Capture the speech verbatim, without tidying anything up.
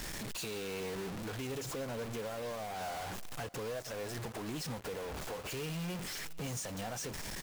que los líderes puedan haber llegado a, al poder a través del populismo, pero ¿por qué ensañar hace